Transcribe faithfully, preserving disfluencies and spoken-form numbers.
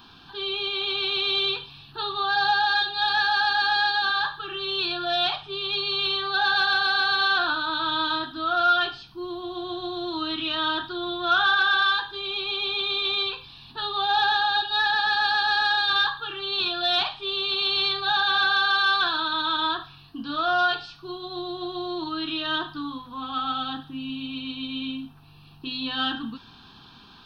Як би